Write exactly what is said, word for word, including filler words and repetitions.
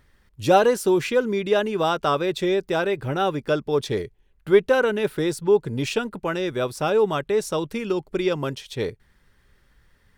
જ્યારે સોશિયલ મીડિયાની વાત આવે છે ત્યારે ઘણા વિકલ્પો છે. ટ્વિટર અને ફેસબુક નિઃશંકપણે વ્યવસાયો માટે સૌથી લોકપ્રિય મંચ છે.